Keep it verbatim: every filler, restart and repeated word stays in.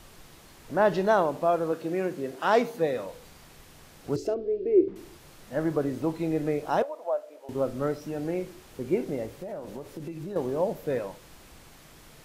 Imagine now I'm part of a community and I fail with something big. Everybody's looking at me. I would want people to have mercy on me. Forgive me, I failed. What's the big deal? We all fail.